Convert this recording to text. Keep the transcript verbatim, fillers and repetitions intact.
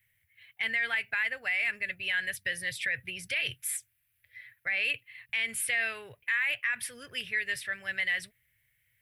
And they're like, by the way, I'm going to be on this business trip, these dates. Right. And so I absolutely hear this from women as